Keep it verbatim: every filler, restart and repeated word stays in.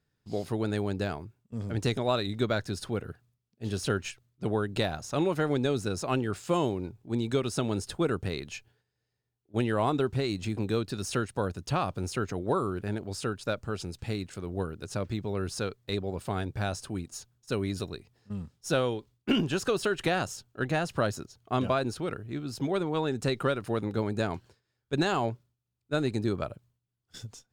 well, for when they went down. Mm-hmm. I mean, taking a lot of, you go back to his Twitter and just search the word gas. I don't know if everyone knows this. On your phone, when you go to someone's Twitter page, when you're on their page, you can go to the search bar at the top and search a word, and it will search that person's page for the word. That's how people are so able to find past tweets so easily. Mm. So just go search gas or gas prices on yeah. Biden's Twitter. He was more than willing to take credit for them going down. But now, nothing they can do about it.